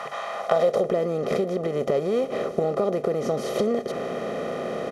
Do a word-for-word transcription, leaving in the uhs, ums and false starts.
un rétroplanning crédible et détaillé, ou encore des connaissances fines